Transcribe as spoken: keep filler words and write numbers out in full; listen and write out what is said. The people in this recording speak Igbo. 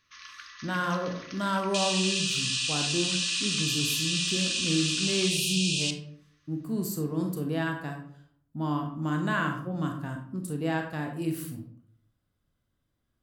na-arụ ọrụ iji kwado iguzosi ike n'ezi ihe nke usoro ntụliaka ma na-ahụ maka ntụliaka efu